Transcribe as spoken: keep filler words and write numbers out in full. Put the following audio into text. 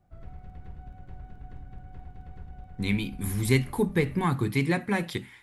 Mais, mais vous êtes complètement à côté de la plaque.